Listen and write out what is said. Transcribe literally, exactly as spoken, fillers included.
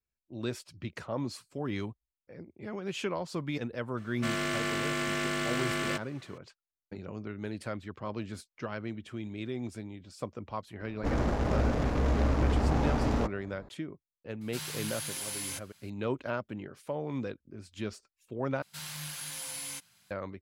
list becomes for you. And, you know, and it should also be an evergreen type of list. You should always be adding to it. You know, there are many times you're probably just driving between meetings and you just, something pops in your head. You're like, I bet you somebody else is wondering that too. And make a method, whether you have a note app in your phone that is just for that down.